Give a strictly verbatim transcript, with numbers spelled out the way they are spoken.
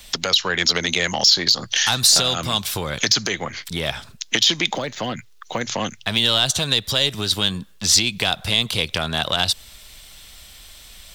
the best ratings of any game all season. I'm so um, pumped for it. It's a big one. Yeah. It should be quite fun. Quite fun. I mean, the last time they played was when Zeke got pancaked on that last